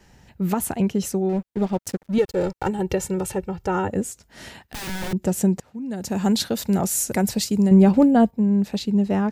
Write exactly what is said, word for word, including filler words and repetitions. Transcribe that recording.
was eigentlich so überhaupt zirkulierte, anhand dessen, was halt noch da ist. Das sind hunderte Handschriften aus ganz verschiedenen Jahrhunderten, verschiedene Werke,